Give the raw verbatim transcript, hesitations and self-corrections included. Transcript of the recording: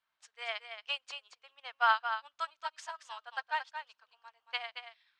で現地に行ってみれば本当にたくさんの温かい人に囲まれて